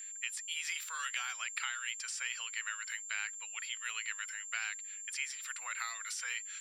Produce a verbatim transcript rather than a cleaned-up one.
It's easy for a guy like Kyrie to say he'll give everything back, but would he really give everything back? It's easy for Dwight Howard to say,